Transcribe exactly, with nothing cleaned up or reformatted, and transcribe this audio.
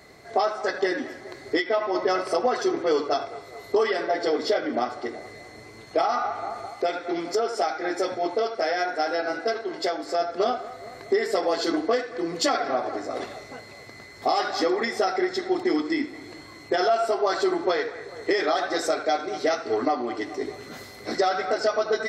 पाच टक्क्यांनी एका पोत्यावर सव्वाशे रुपये होता, तो यंदाच्या वर्षी आम्ही माफ केला. का तर तुमचं साखरेचं पोतं तयार झाल्यानंतर तुमच्या उसातनं ते सव्वाशे रुपये तुमच्या घरामध्ये जावे. आज जेवढी साखरेची पोती होती त्याला सव्वाशे रुपये हे राज्य सरकारने या धोरणामुळे घेतलेले. त्याच्या आधी तशा पद्धती